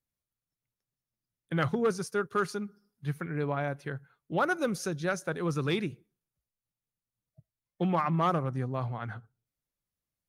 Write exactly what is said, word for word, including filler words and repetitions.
And now, who was this third person? Different riwayat here. One of them suggests that it was a lady, Umm Ammara radiallahu anha.